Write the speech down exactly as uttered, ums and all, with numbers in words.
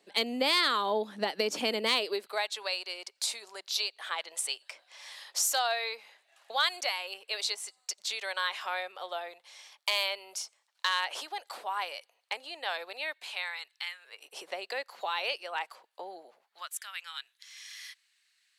And now that they're ten and eight, we've graduated to legit hide and seek. So one day, it was just Judah and I home alone, and uh, he went quiet. And you know, when you're a parent and they go quiet, you're like, oh, what's going on?